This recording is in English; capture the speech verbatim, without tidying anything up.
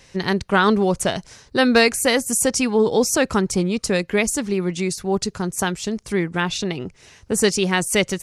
and groundwater. Limburg says the city will also continue to aggressively reduce water consumption through rationing. The city has set its